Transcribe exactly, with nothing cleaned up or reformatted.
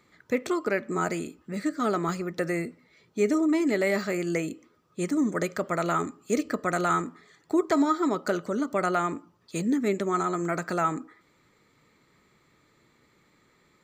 Petrograd மாறி வெகு காலமாகிவிட்டது. எதுவுமே நிலையாக இல்லை. எதுவும் உடைக்கப்படலாம், எரிக்கப்படலாம், கூட்டமாக மக்கள் கொல்லப்படலாம், என்ன வேண்டுமானாலும் நடக்கலாம்.